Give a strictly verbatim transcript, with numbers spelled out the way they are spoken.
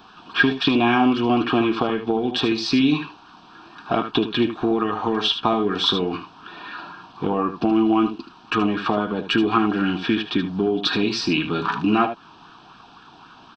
fifteen amps, one twenty-five volts A C, up to three quarter horsepower, so or zero point one two five at two hundred fifty volts A C, but not